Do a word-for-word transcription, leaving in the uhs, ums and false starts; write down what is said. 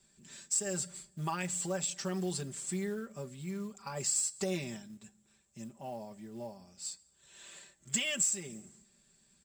says, my flesh trembles in fear of you. I stand in awe of your laws. Dancing